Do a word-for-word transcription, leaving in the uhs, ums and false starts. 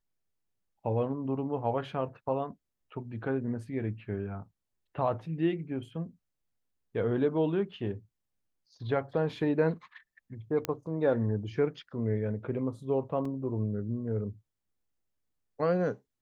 Havanın durumu, hava şartı falan çok dikkat edilmesi gerekiyor ya. Tatil diye gidiyorsun. Ya öyle bir oluyor ki sıcaktan şeyden bir şey yapasın gelmiyor. Dışarı çıkılmıyor yani. Klimasız ortamda durulmuyor. Bilmiyorum. Aynen.